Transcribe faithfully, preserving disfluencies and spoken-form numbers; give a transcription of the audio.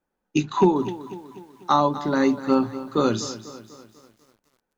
echoed out like a curse.